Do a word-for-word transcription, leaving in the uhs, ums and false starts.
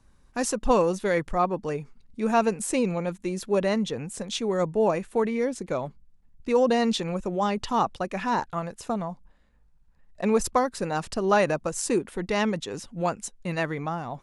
I suppose, very probably, you haven't seen one of these wood engines since you were a boy forty years ago. The old engine with a wide top like a hat on its funnel, and with sparks enough to light up a suit for damages once in every mile.